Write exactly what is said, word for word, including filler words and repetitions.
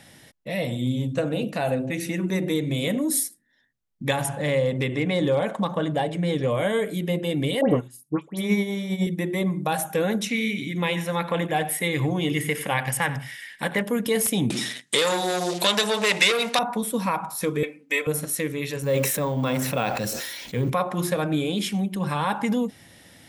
É, e também, cara, eu prefiro beber menos, gas- é, beber melhor, com uma qualidade melhor, e beber menos do que beber bastante e mais uma qualidade ser ruim, ele ser fraca, sabe? Até porque, assim, eu, quando eu vou beber, eu empapuço rápido se eu be- bebo essas cervejas aí que são mais fracas. Eu empapuço, ela me enche muito rápido.